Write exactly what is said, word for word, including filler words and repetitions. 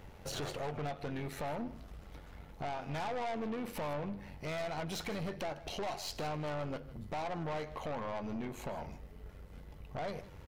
Let's just open up the new phone. Uh, now we're on the new phone, and I'm just going to hit that plus down there in the bottom right corner on the new phone. Right?